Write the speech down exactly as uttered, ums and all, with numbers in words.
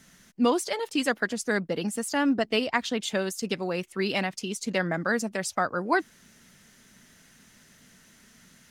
Most N F Ts are purchased through a bidding system, but they actually chose to give away three N F Ts to their members of their Smart Reward